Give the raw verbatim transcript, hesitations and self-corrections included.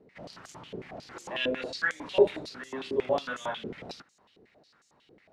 And the string closest to me is the one that I'm